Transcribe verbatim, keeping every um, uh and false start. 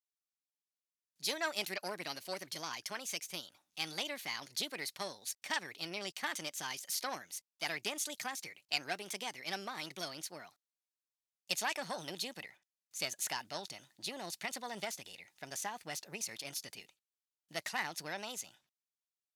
Juno entered orbit on the fourth of July twenty sixteen, and later found Jupiter's poles covered in nearly continent-sized storms that are densely clustered and rubbing together in a mind-blowing swirl. It's like a whole new Jupiter, says Scott Bolton, Juno's principal investigator from the Southwest Research Institute. The clouds were amazing.